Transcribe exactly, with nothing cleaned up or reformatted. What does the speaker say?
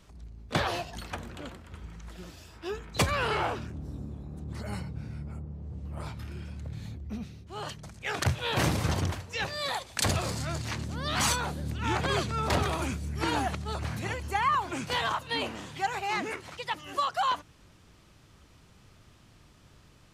her down! Get off me! Get her hands! Get the fuck off!